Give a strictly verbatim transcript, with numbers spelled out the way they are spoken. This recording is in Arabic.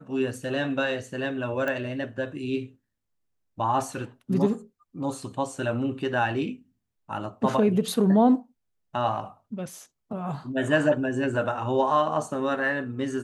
ويا سلام بقى، يا سلام لو ورق العنب ده بايه، بعصرة نص بدب... نص فص ليمون كده عليه، على الطبق. وشوية دبس رمان. اه. بس اه. مزازه بمزازه بقى، هو اه اصلا ورق العنب مزز